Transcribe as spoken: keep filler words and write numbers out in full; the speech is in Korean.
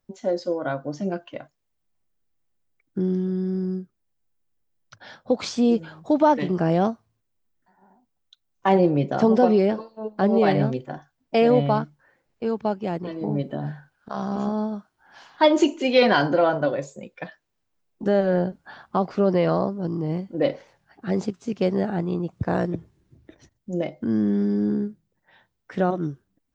채소라고 생각해요. 음, 혹시 음, 네. 호박인가요? 아닙니다. 정답이에요? 호박도 아니에요? 아닙니다. 애호박? 네, 애호박이 아니고. 아닙니다. 아, 한식찌개에는 안 들어간다고 했으니까. 네. 아, 그러네요. 맞네. 네, 한식찌개는 아니니까. 네. 음, 그럼.